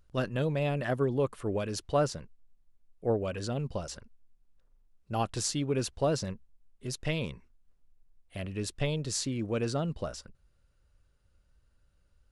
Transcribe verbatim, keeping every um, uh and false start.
Let no man ever look for what is pleasant, or what is unpleasant. Not to see what is pleasant is pain, and it is pain to see what is unpleasant.